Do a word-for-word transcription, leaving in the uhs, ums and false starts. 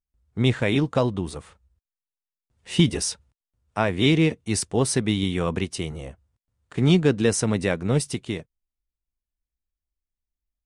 Михаил Колдузов. Фидес. О вере и способе ее обретения. Книга для самодиагностики.